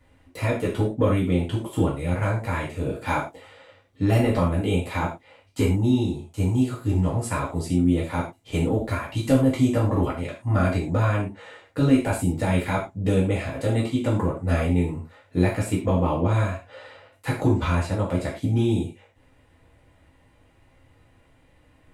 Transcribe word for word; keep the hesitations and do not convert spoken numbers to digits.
แทบจะทุกบริเวณทุกส่วนในร่างกายเธอครับและในตอนนั้นเองครับเจนนี่เจนนี่ก็คือน้องสาวของซีเวียครับเห็นโอกาสที่เจ้าหน้าที่ตำรวจเนี่ยมาถึงบ้านก็เลยตัดสินใจครับเดินไปหาเจ้าหน้าที่ตำรวจนายหนึ่งและกระซิบเบาๆว่าถ้าคุณพาฉันออกไปจากที่นี่